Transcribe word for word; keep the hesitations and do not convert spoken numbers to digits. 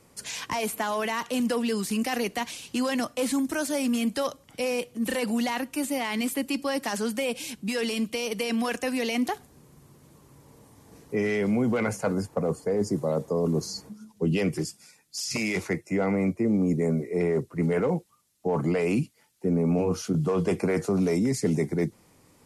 a esta hora en W Sin Carreta. Y bueno, es un procedimiento eh, regular que se da en este tipo de casos de violente, de muerte violenta. Eh, muy buenas tardes para ustedes y para todos los oyentes. Sí, efectivamente, miren, eh, primero, por ley, tenemos dos decretos leyes, el decreto